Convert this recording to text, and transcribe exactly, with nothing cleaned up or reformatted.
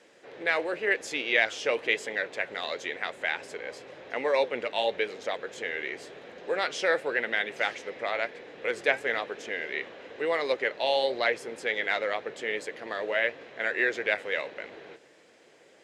Now, we're here at C E S showcasing our technology and how fast it is, and we're open to all business opportunities. We're not sure if we're going to manufacture the product, but it's definitely an opportunity. We want to look at all licensing and other opportunities that come our way, and our ears are definitely open.